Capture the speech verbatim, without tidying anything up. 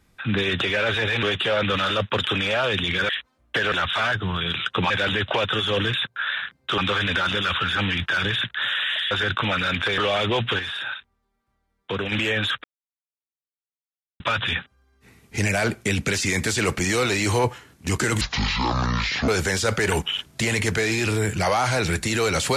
de llegar a ser, tuve que abandonar la oportunidad de llegar a, pero la F A C, el comandante general de Cuatro Soles, comando general de las fuerzas militares, a ser comandante, lo hago pues por un bien patria. General, el presidente se lo pidió, le dijo, yo quiero que usted sea ministro de defensa, pero tiene que pedir la baja, el retiro de las fuerzas.